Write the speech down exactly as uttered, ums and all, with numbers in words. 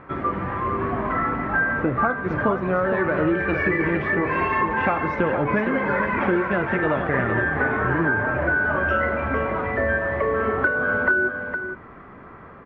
So the park is closing earlier, but at least the souvenir shop is still open. So he's gonna take a look around. Ooh.